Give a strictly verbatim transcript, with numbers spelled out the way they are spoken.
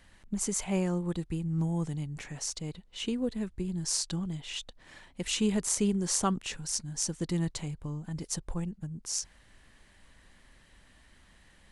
Missus Hale would have been more than interested. She would have been astonished if she had seen the sumptuousness of the dinner table and its appointments.